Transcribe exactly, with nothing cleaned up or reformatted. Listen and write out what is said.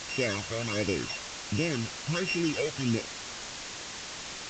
south on others. Then, partially open the